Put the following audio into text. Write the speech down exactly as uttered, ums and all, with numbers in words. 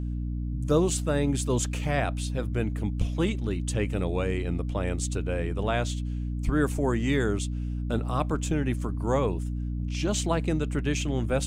Those things, those caps, have been completely taken away in the plans today. The last three or four years, an opportunity for growth, just like in the traditional investment